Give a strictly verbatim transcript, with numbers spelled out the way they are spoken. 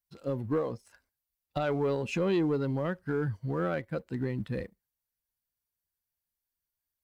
of growth. I will show you with a marker where I cut the green tape.